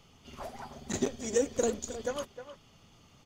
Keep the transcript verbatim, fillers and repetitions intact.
Fidel, tranquilo.